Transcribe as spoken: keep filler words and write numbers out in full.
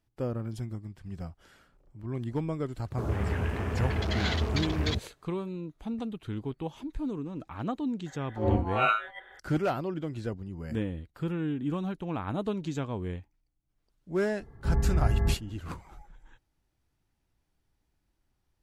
있다라는 생각은 듭니다. 물론 이것만 가지고 다 판단할 수는 없겠죠. 그, 그런 판단도 들고 또 한편으로는 안 하던 기자분이 왜 글을 안 올리던 기자분이 왜 네 글을 이런 활동을 안 하던 기자가 왜 왜 같은 아이피로